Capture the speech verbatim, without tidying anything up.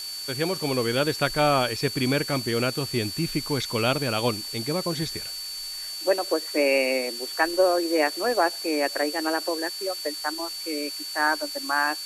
Decíamos, como novedad destaca ese primer campeonato científico escolar de Aragón. ¿En qué va a consistir? Bueno, pues eh, buscando ideas nuevas que atraigan a la población, pensamos que quizá donde más